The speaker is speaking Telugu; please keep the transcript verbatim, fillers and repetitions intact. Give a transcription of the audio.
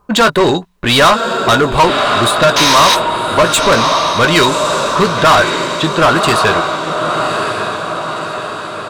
పూజతో ప్రియా, అనుభవ్, గుస్తాకి మాఫ్, బచ్పన్ మరియు ఖుద్దార్ చిత్రాలు చేశారు.